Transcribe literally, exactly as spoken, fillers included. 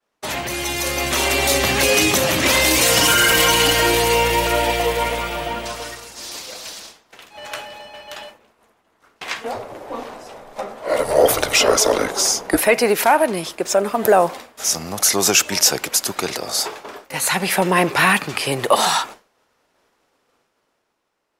Hör auf mit dem Scheiß, Alex. Gefällt dir die Farbe nicht? Gibt's auch noch in Blau. Das ist ein nutzloses Spielzeug. Gibst du Geld aus? Das habe ich von meinem Patenkind. Oh.